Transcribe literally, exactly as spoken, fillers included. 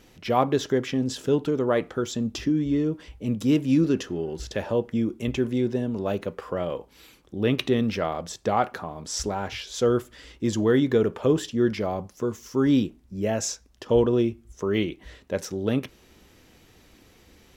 Job descriptions filter the right person to you and give you the tools to help you interview them like a pro. LinkedInjobs.com slash surf is where you go to post your job for free. Yes, totally free. That's linked.